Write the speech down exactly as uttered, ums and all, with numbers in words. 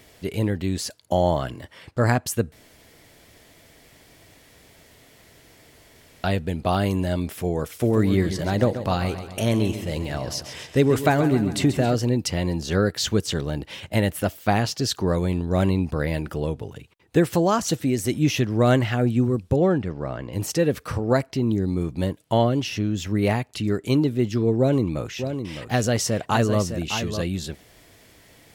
to introduce on. Perhaps the I have been buying them for four years, and I don't buy anything else. They were founded in two thousand ten in Zurich, Switzerland, and it's the fastest growing running brand globally. Their philosophy is that you should run how you were born to run. Instead of correcting your movement, On shoes react to your individual running motion. Running motion. As I said, I As love I said, these shoes. I, I use them.